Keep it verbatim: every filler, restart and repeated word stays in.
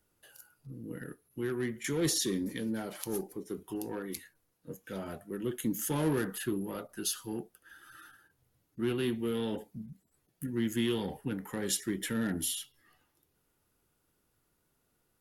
We're, we're rejoicing in that hope of the glory of God. We're looking forward to what this hope really will reveal when Christ returns.